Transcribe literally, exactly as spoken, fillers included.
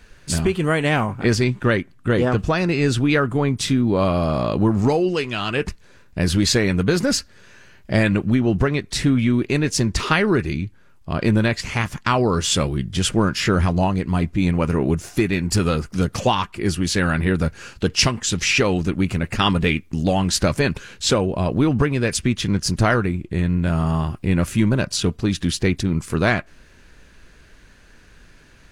No. Speaking right now. Is he? Great, great. Yeah. The plan is we are going to, uh, we're rolling on it, as we say in the business, and we will bring it to you in its entirety uh, in the next half hour or so. We just weren't sure how long it might be and whether it would fit into the, the clock, as we say around here, the, the chunks of show that we can accommodate long stuff in. So uh, we'll bring you that speech in its entirety in uh, in a few minutes, so please do stay tuned for that.